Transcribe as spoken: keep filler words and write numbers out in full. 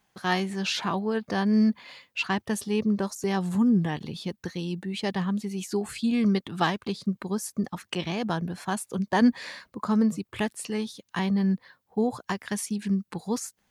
Reise schaue, dann schreibt das Leben doch sehr wunderliche Drehbücher. Da haben sie sich so viel mit weiblichen Brüsten auf Gräbern befasst und dann bekommen sie plötzlich einen hochaggressiven